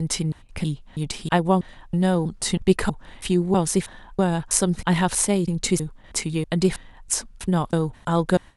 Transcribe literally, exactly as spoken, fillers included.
I won't know to become few was if were something I have saying to to you, and if it's not, oh, I'll go